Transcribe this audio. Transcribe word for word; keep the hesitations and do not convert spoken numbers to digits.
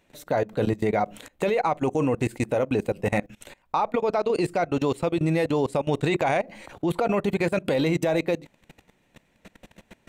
Subscribe कर लीजिएगा। चलिए आप लोग को नोटिस की तरफ ले चलते हैं। आप लोग बता दूं, इसका जो सब इंजीनियर जो समूह थ्री का है उसका नोटिफिकेशन पहले ही जारी कर